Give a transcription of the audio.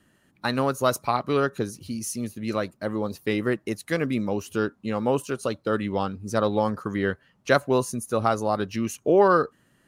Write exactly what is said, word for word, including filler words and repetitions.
I know it's less popular because he seems to be like everyone's favorite. It's going to be Mostert. You know, Mostert's like thirty-one. He's had a long career. Jeff Wilson still has a lot of juice. Or